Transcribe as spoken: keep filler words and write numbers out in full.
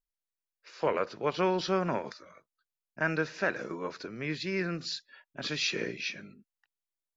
Follett was also an author and a Fellow of the Museums Association.